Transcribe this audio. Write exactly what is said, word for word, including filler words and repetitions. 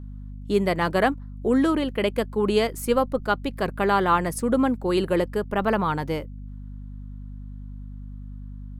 இந்த நகரம் உள்ளூரில் கிடைக்கக்கூடிய சிவப்பு கப்பிக் கற்களால் ஆன சுடுமண் கோயில்களுக்கு பிரபலமானது.